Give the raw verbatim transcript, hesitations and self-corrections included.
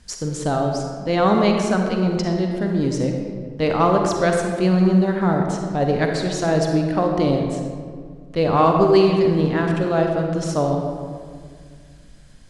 themselves. They all make something intended for music. They all express a feeling in their hearts by the exercise we call dance. They all believe in the afterlife of the soul.